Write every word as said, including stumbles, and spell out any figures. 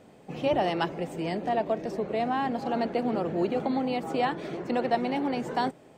Además, presidenta de la Corte Suprema, no solamente es un orgullo como universidad, sino que también es una instancia